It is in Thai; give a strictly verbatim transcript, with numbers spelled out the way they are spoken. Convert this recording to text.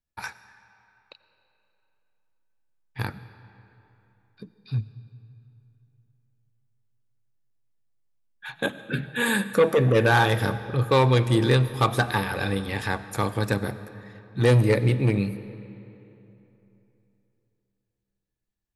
ครับก็เป็นไปได้ครับแล้วก็บางทีเรื่องความสะอาดอะไรเงี้ยครับเขาก็จะแบบเรื่องเยอะนิดนึง